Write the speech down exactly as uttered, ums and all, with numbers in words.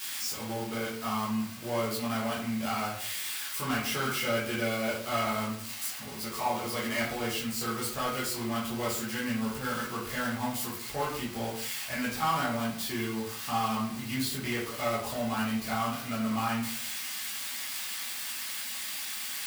a little bit um, was when I went and uh, for my church I uh, did a, uh, what was it called? It was like an Appalachian service project, so we went to West Virginia and repair, repairing homes for poor people. And the town I went to um, used to be a, a coal mining town, and then the mine